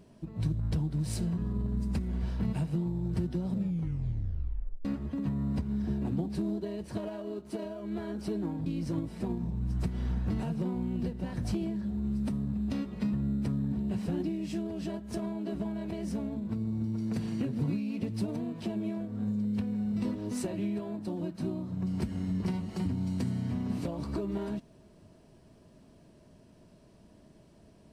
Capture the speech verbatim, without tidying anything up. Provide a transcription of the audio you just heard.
Tout en douceur, avant de dormir. À mon tour d'être à la hauteur maintenant. Les enfants, avant de partir. La fin du jour, j'attends devant la maison. Le bruit de ton camion, saluant ton retour. Fort comme un